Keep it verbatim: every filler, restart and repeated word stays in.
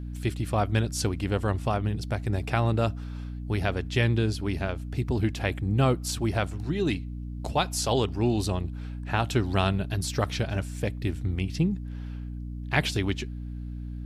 fifty-five minutes, so we give everyone five minutes back in their calendar. We have agendas, we have people who take notes, we have really quite solid rules on how to run and structure an effective meeting. Actually, which